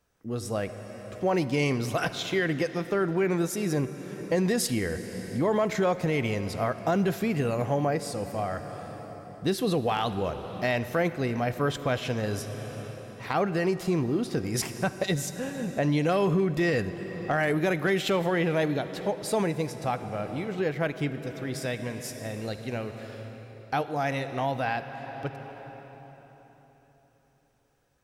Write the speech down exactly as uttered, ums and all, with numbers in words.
was like twenty games last year to get the third win of the season. And this year, your Montreal Canadiens are undefeated on home ice so far. This was a wild one. And frankly, my first question is, how did any team lose to these guys? And you know who did. All right, we got a great show for you tonight. We got to- so many things to talk about. Usually I try to keep it to three segments and, like, you know, outline it and all that. But